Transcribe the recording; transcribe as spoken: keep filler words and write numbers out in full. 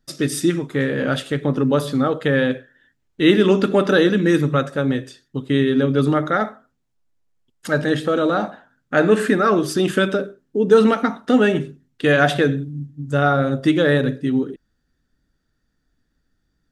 específico, que é, acho que é contra o boss final, que é ele luta contra ele mesmo, praticamente. Porque ele é o Deus Macaco, aí tem a história lá. Aí no final você enfrenta o Deus Macaco também, que é, acho que é da antiga era, que tipo,